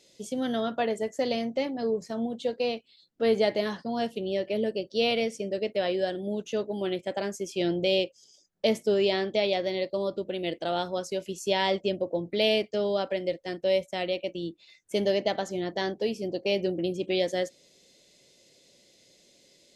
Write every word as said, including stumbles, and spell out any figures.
No me parece excelente, me gusta mucho que pues ya tengas como definido qué es lo que quieres, siento que te va a ayudar mucho como en esta transición de estudiante a ya tener como tu primer trabajo así oficial, tiempo completo, aprender tanto de esta área que a ti siento que te apasiona tanto y siento que desde un principio ya sabes